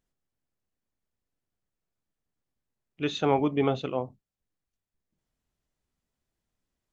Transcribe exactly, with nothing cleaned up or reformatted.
لسه موجود بيمثل اه.